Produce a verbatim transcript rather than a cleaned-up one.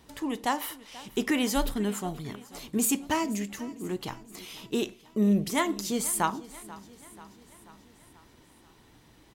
tout le taf et que les autres ne font rien. Mais c'est pas du tout le cas. Et bien qu'il y ait ça,